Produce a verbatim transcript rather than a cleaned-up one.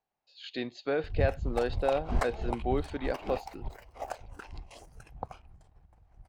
Es stehen zwölf Kerzenleuchter als Symbol für die Apostel.